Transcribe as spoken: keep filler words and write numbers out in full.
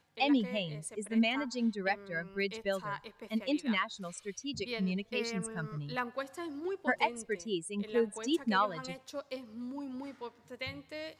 Emmy Haynes is the managing director of Bridge Builder, an international strategic communications company. Her expertise includes deep knowledge of